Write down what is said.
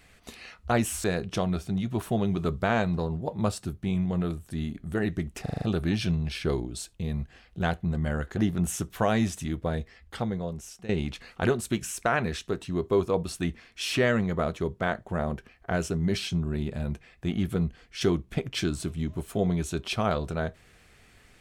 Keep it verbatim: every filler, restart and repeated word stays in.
I said, Jonathan, you performing with a band on what must have been one of the very big television shows in Latin America. It even surprised you by coming on stage. I don't speak Spanish, but you were both obviously sharing about your background as a missionary, and they even showed pictures of you performing as a child. And I